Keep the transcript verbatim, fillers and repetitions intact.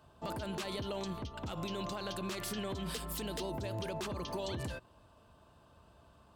Fuck, I'm die alone. I'll be known part like a metronome. Finna go back with a protocol.